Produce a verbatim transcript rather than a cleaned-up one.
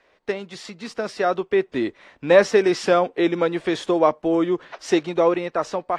tem de se distanciar do P T. Nessa eleição, ele manifestou o apoio seguindo a orientação partidária.